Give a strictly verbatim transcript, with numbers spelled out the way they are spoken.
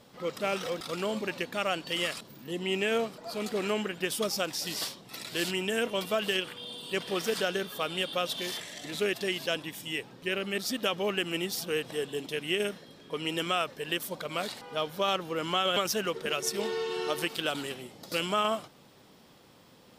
Total au nombre de quarante et un. Les mineurs sont au nombre de soixante-six. Les mineurs, on va les déposer dans leur famille parce qu'ils ont été identifiés. Je remercie d'abord le ministre de l'Intérieur, communément appelé Fokamak, d'avoir vraiment lancé l'opération avec la mairie. Vraiment,